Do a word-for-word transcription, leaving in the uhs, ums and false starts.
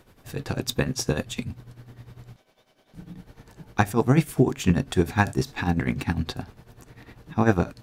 effort I'd spent searching. I felt very fortunate to have had this panda encounter. However,